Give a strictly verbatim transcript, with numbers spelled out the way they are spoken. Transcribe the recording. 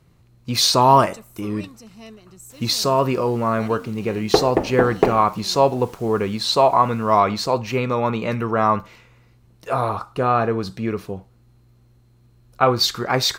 You saw it, dude. You saw the O-line working together. You saw Jared Goff. You saw Laporta. You saw Amon-Ra. You saw J-Mo on the end around. Oh, God, it was beautiful. I was scre- I screamed.